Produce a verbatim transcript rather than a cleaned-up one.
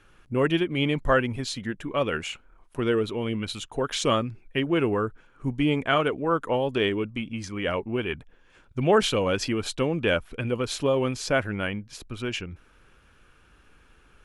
Nor did it mean imparting his secret to others, for there was only Missus Cork's son, a widower, who being out at work all day would be easily outwitted, the more so as he was stone deaf and of a slow and saturnine disposition.